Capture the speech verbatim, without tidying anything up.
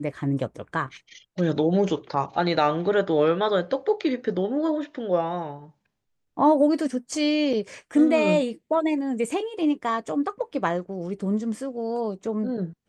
데 가는 게 어떨까? 어, 야, 너무 좋다. 아니, 나 안 그래도 얼마 전에 떡볶이 뷔페 너무 가고 싶은 거야. 어, 거기도 좋지. 근데 응, 이번에는 이제 생일이니까 좀 떡볶이 말고 우리 돈 좀 쓰고 좀 응.